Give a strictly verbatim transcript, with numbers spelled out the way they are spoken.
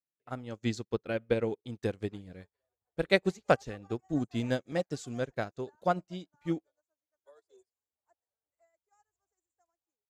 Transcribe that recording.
a mio avviso potrebbero intervenire, perché così facendo Putin mette sul mercato quanti più